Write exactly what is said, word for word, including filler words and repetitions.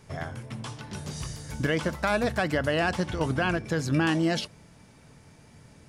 دريت الطالقة جبيات أغدان التزمانيش